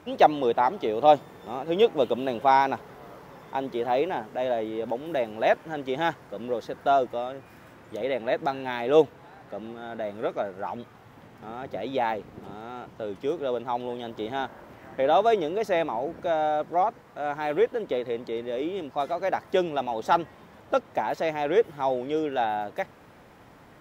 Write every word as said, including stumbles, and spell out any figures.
chín trăm mười tám triệu thôi. Đó, thứ nhất về cụm đèn pha nè. Anh chị thấy nè, đây là bóng đèn led anh chị ha. Cụm Rochester có dãy đèn led ban ngày luôn. Cụm đèn rất là rộng. Đó, chảy dài đó, từ trước ra bên hông luôn nha anh chị ha. Thì đối với những cái xe mẫu uh, Cross uh, Hybrid anh chị thì anh chị để ý Khoa có cái đặc trưng là màu xanh. Tất cả xe Hybrid hầu như là các